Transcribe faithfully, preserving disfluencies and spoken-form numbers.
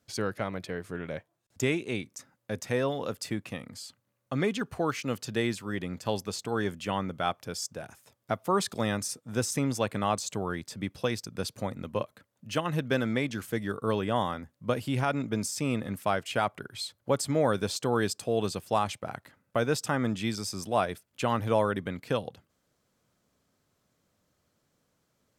Is there a commentary for today? Day eight, A Tale of Two Kings. A major portion of today's reading tells the story of John the Baptist's death. At first glance, this seems like an odd story to be placed at this point in the book. John had been a major figure early on, but he hadn't been seen in five chapters. What's more, this story is told as a flashback. By this time in Jesus' life, John had already been killed.